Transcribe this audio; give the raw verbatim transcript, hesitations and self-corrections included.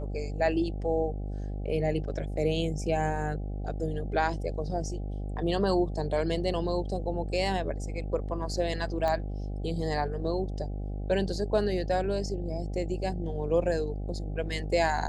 lo que es la lipo, eh, la lipotransferencia, abdominoplastia, cosas así. A mí no me gustan, realmente no me gustan cómo queda, me parece que el cuerpo no se ve natural y en general no me gusta. Pero entonces cuando yo te hablo de cirugías estéticas no lo reduzco simplemente a